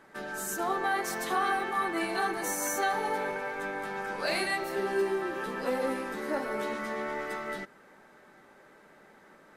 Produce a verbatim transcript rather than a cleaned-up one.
So much time on the other side, waiting for you to wake up.